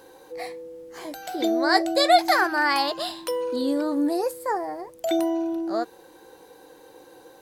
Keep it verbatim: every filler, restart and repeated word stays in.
決まってるじゃない。夢さ。